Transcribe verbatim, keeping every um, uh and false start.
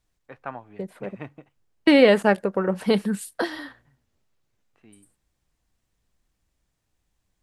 Estamos bien. Qué suerte. Sí, exacto, por lo menos. Sí.